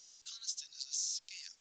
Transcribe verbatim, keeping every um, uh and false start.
Coniston is a scam.